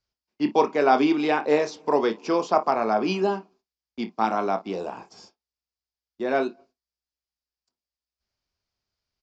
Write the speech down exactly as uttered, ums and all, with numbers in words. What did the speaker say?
y porque la Biblia es provechosa para la vida y para la piedad. Y era el